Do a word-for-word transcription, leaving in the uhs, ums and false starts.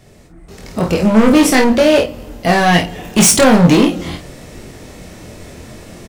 Okay, movies అంటే ఇష్టం ఉంది.